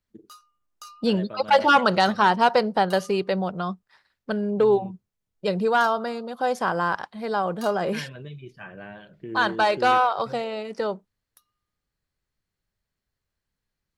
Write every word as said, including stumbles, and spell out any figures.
หญิงอะไรปก็ระมาณนี้ไม่ค่อยชอบเหมือนกันค่ะถ้าเป็นแฟนตาซีไปหมดเนาะมันดูอืมอย่างที่ว่าว่าไม่ไม่ค่อยสาระให้เราเท่าไหร่ ใช่มันไม่มีสาระคืออ่านไปคือก็โอเคจบ